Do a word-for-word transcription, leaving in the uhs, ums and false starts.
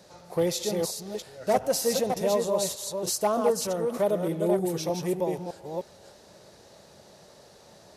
questions. That decision tells us the standards are incredibly low for some people.